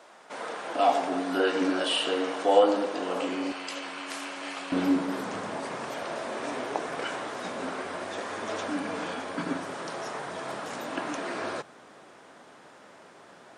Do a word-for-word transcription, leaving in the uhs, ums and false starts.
أعوذ بالله من الشيطان الرجيم.